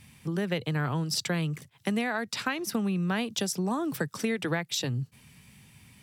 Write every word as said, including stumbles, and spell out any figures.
live it in our own strength, and there are times when we might just long for clear direction.